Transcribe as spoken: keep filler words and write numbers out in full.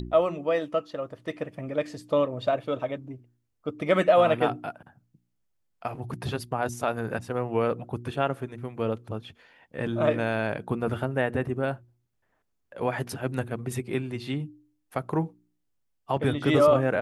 اول موبايل تاتش لو تفتكر كان جالاكسي ستار ومش عارف ايه والحاجات دي. كنت جامد قوي انا كده. انا أه ما كنتش اسمع لسه عن الاسامي الموبايلات، ما كنتش اعرف ان في موبايلات تاتش. ايوه. ال... كنا دخلنا اعدادي بقى. واحد صاحبنا كان مسك ال جي، فاكره؟ ال ابيض جي كده اه. صغير